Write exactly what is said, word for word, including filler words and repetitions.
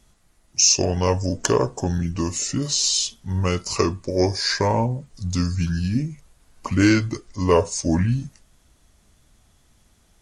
Son avocat commis d'office, maître Brochant de Villiers, plaide la folie.